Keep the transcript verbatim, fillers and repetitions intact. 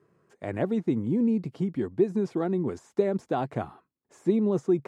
and everything you need to keep your business running with Stamps dot com. Seamlessly